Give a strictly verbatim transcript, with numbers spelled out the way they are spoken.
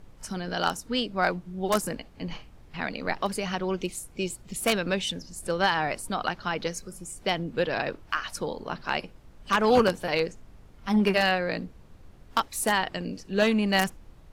on in the last week where I wasn't inherently re- obviously I had all of these these the same emotions were still there. It's not like I just was a Zen Buddha at all. Like I had all of those, anger and upset and loneliness